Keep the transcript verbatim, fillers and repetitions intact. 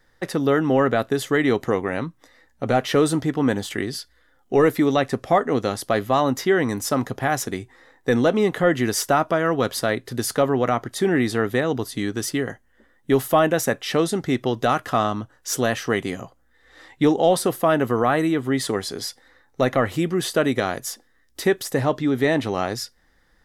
like to learn more about this radio program, about Chosen People Ministries, or if you would like to partner with us by volunteering in some capacity, then let me encourage you to stop by our website to discover what opportunities are available to you this year. You'll find us at chosen people dot com slash radio. You'll also find a variety of resources, like our Hebrew study guides, tips to help you evangelize,